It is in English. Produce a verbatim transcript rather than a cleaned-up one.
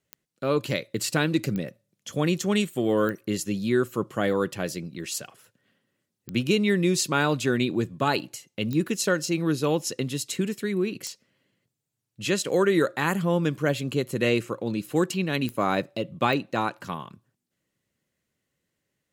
Okay, it's time to commit. twenty twenty-four is the year for prioritizing yourself. Begin your new smile journey with Byte, and you could start seeing results in just two to three weeks. Just order your at-home impression kit today for only fourteen ninety-five at byte dot com.